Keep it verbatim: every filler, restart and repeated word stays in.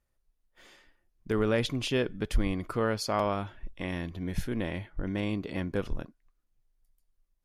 The relationship between Kurosawa and Mifune remained ambivalent.